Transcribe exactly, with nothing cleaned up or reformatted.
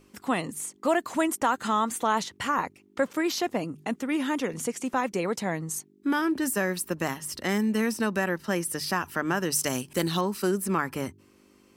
Quince. Go to quince.com slash pack for free shipping and three sixty-five day returns. Mom deserves the best, and there's no better place to shop for Mother's Day than Whole Foods Market.